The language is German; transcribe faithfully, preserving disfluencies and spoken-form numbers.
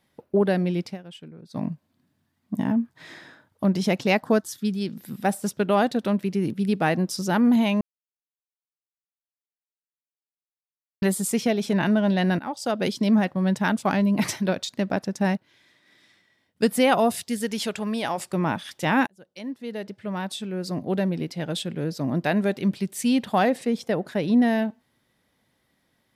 oder militärische Lösung. Ja. Und ich erkläre kurz, wie die, was das bedeutet und wie die, wie die beiden zusammenhängen. Das ist sicherlich in anderen Ländern auch so, aber ich nehme halt momentan vor allen Dingen an der deutschen Debatte teil. Wird sehr oft diese Dichotomie aufgemacht, ja, also entweder diplomatische Lösung oder militärische Lösung. Und dann wird implizit häufig der Ukraine